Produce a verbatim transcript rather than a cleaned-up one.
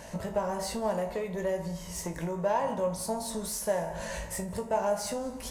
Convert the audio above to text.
Une préparation à l'accueil de la vie, c'est global dans le sens où ça, c'est une préparation qui